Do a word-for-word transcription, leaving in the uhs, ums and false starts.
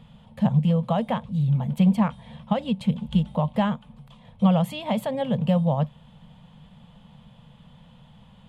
強調改革移民政策可以團結國家。俄羅斯喺新一輪嘅和